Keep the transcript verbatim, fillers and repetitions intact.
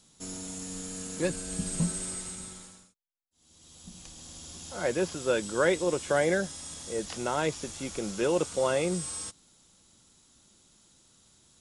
Good. All right, this is a great little trainer. It's nice that you can build a plane